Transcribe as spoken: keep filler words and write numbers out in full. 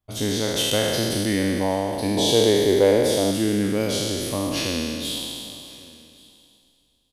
is expected to be involved in civic events and university functions.